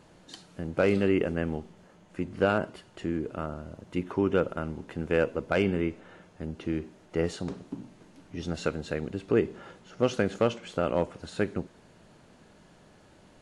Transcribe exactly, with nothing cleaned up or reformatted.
in binary, and then we'll feed that to a decoder and we'll convert the binary into decimal using a seven segment display. So first things first, we start off with a signal.